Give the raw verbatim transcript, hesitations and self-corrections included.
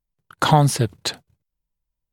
concept